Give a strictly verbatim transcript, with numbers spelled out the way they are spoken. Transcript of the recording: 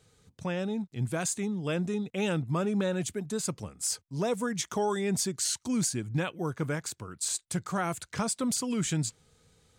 planning, investing, lending, and money management disciplines. Leverage Corient's exclusive network of experts to craft custom solutions